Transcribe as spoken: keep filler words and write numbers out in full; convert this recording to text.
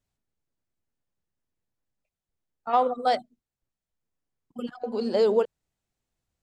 اه والله. ولو